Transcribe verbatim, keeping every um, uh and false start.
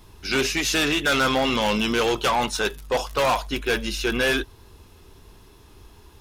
Je suis saisi d'un amendement numéro quarante-sept portant article additionnel